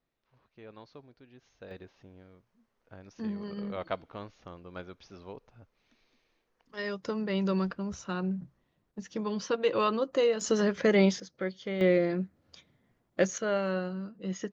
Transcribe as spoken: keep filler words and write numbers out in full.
Porque eu não sou muito de série, assim, eu, ai, não sei, eu, eu Uhum. acabo cansando, mas eu preciso voltar. É, eu também dou uma cansada. Mas que bom saber. Eu anotei essas referências, porque essa, esse